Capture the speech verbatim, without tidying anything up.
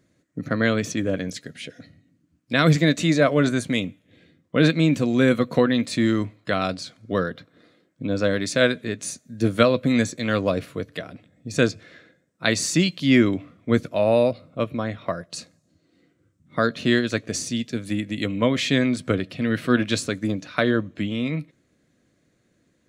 We primarily see that in Scripture. Now he's going to tease out, what does this mean? What does it mean to live according to God's word? And as I already said, it's developing this inner life with God. He says, I seek you with all of my heart. Heart here is like the seat of the, the emotions, but it can refer to just like the entire being.